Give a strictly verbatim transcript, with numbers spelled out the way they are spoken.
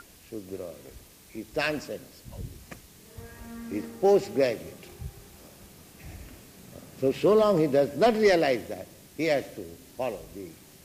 Shudra. He's nonsense. He's postgraduate. So, so long he does not realize that, he has to follow the